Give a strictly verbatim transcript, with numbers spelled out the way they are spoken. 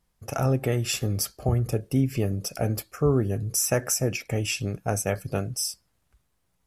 The allegations point at deviant and prurient sex education as evidence.